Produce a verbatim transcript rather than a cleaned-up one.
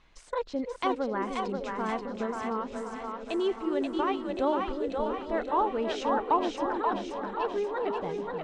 Such an Such everlasting an tribe of those moths, and if you invite dull people, they're always sure always to come, every one of them.